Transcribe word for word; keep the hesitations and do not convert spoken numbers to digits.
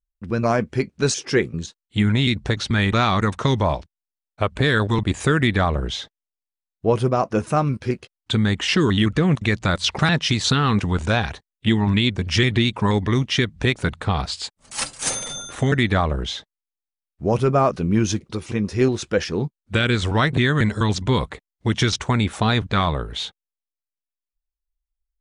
When I pick the strings, you need picks made out of cobalt. A pair will be thirty dollars. What about the thumb pick? To make sure you don't get that scratchy sound with that, you will need the J D Crow blue chip pick that costs forty dollars. What about the Music to Flint Hill special? That is right here in Earl's book, which is twenty-five dollars.